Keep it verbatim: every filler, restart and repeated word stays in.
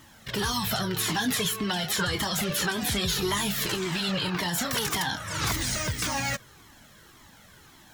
Lauf am zwanzigsten Mai zweitausendzwanzig live in Wien im Gasometer.